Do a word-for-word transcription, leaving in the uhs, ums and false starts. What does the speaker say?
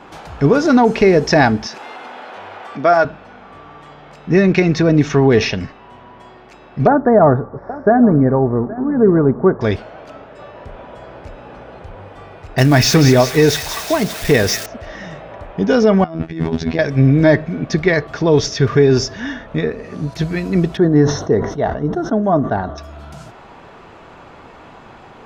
It was an okay attempt, but didn't come to any fruition. But they are sending it over really, really quickly. And my Sundial is quite pissed. He doesn't want people to get neck, to get close to his, to be in between his sticks. Yeah, he doesn't want that.